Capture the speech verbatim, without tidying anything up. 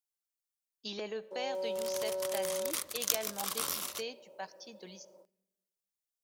Il est le père de Youssef Tazi, également député du Parti de l'islam.